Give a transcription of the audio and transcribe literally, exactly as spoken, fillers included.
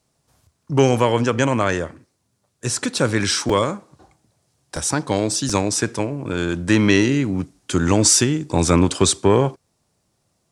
Bon, on va revenir bien en arrière. Est-ce que tu avais le choix, t'as cinq ans, six ans, sept ans, euh, d'aimer ou te lancer dans un autre sport?